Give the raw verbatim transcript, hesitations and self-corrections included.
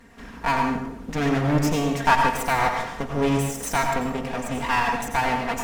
Um, during a routine traffic stop, the police stopped him because he had expired license